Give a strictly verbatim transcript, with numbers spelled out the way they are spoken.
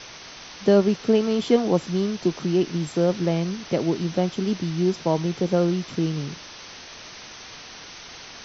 the reclamation was meant to create reserve land that would eventually be used for military training